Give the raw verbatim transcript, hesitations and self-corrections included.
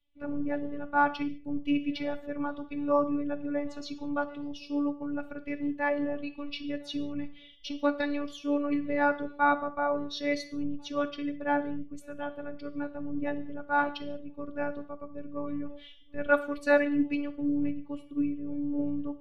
La Mondiale della Pace, il pontefice ha affermato che l'odio e la violenza si combattono solo con la fraternità e la riconciliazione. cinquanta anni or sono il beato Papa Paolo sesto iniziò a celebrare in questa data la giornata mondiale della pace, ha ricordato Papa Bergoglio, per rafforzare l'impegno comune di costruire un mondo